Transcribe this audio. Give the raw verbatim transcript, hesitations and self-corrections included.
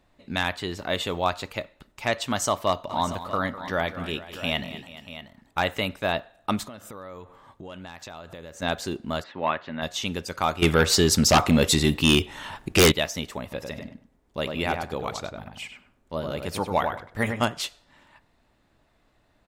matches, I should watch a ca- catch myself up on the current Dragon Gate canon. I think that I'm just going to throw one match out there that's an absolute must-watch, and that's Shingo Takagi versus Masaki Mochizuki, Gate of Destiny twenty fifteen. Like, like you, have you have to go, go watch, watch that match. match. Like, like it's, it's required, required, pretty much.